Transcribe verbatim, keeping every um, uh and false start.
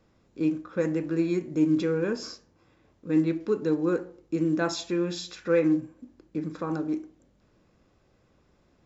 incredibly dangerous when you put the word industrial strength in front of it